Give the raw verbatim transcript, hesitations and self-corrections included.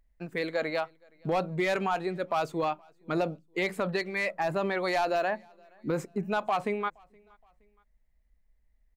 Fail कर गया, बहुत बेयर मार्जिन से पास हुआ। मतलब एक सब्जेक्ट में ऐसा मेरे को याद आ रहा है, बस इतना पासिंग मार्क्स